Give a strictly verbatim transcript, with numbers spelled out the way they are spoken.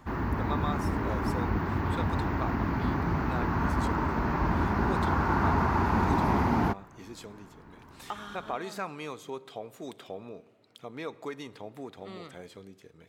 跟妈妈是呃生虽然不同爸爸，那也是兄弟姐妹，或同爸爸不同妈妈也是兄弟姐妹。啊、那法律上没有说同父同母，啊，没有规定同父同母才是兄弟姐妹。